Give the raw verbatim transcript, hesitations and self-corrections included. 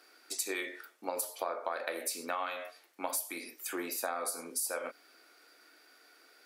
two multiplied by eighty-nine must be three thousand seven hundred.